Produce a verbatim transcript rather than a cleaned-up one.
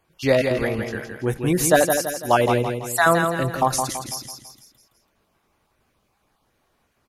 Jed Ranger, with new sets, lighting, sound, and costumes.